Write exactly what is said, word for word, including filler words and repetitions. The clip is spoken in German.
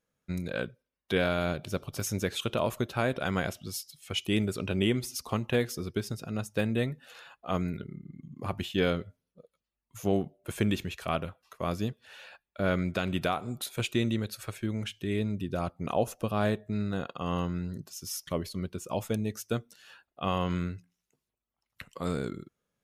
der, dieser Prozess in sechs Schritte aufgeteilt. Einmal erst das Verstehen des Unternehmens, des Kontexts, also Business Understanding. Ähm, habe ich hier, wo befinde ich mich gerade quasi? Ähm, dann die Daten zu verstehen, die mir zur Verfügung stehen, die Daten aufbereiten. Ähm, das ist, glaube ich, somit das Aufwendigste. Ähm, äh,